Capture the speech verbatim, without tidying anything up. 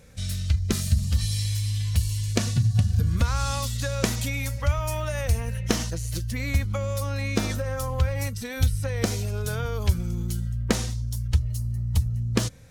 The miles just keep rolling as the people leave their way to say hello.